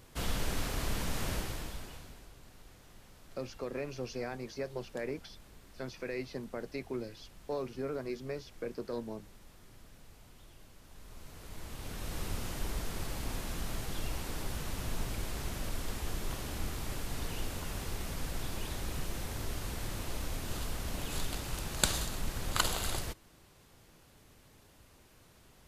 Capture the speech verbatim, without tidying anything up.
Els corrents oceànics i atmosfèrics transfereixen partícules, pols i organismes per tot el món.